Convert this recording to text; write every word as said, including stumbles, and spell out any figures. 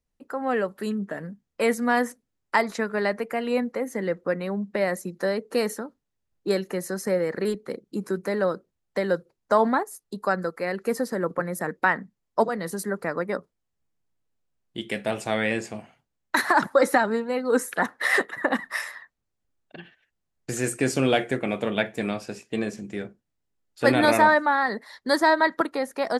como lo pintan. Es más, al chocolate caliente se le pone un pedacito de queso y el queso se derrite y tú te lo, te lo tomas y cuando queda el queso se lo pones al pan. O bueno, eso es lo que hago yo. ¿Y qué tal sabe eso? Pues a mí me gusta. Pues es que es un lácteo con otro lácteo, no sé si tiene sentido. Pues Suena no sabe raro. mal, no sabe mal porque es que, o